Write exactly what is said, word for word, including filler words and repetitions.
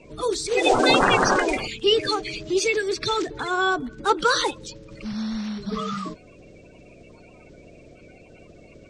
Oh, Skinny played next to it. He called. He said it was called uh, a butt.